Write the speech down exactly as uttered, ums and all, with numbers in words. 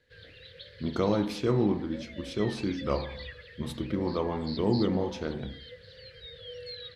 Николай Всеволодович уселся и ждал. Наступило довольно долгое молчание.